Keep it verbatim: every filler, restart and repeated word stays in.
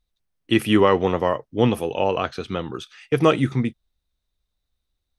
if you are one of our wonderful all access members. If not, you can be